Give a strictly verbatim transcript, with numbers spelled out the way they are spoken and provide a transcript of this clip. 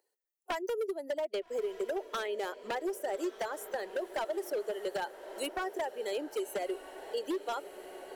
పంతొమ్మిది వందల డెబ్బై రెండులో ఆయన మరోసారి దాస్తాన్లో కవల సోదరులుగా ద్విపాత్రాభినయం చేశారు. ఇది